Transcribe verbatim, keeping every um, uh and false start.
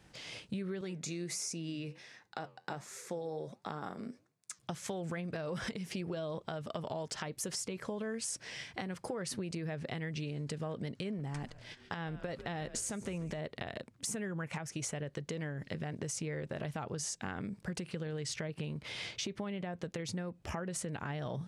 you really do see a, a full, um, a full rainbow, if you will, of, of all types of stakeholders. And of course, we do have energy and development in that. Um, but uh, something that uh, Senator Murkowski said at the dinner event this year that I thought was um, particularly striking, she pointed out that there's no partisan aisle